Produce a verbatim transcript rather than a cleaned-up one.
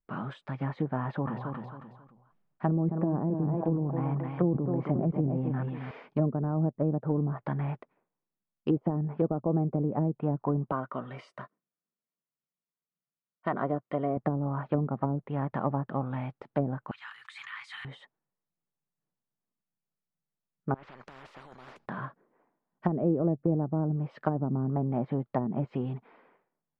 kippausta ja syvää surua. Hän muistaa äidin kuluneen, ruudullisen esineinan, jonka nauhat eivät hulmahtaneet. Isän, joka komenteli äitiä kuin palkollista. Hän ajattelee taloa, jonka valtiaita ovat olleet pelko ja yksinäisyys. Naisen päässä humahtaa. Hän ei ole vielä valmis kaivamaan menneisyyttään esiin.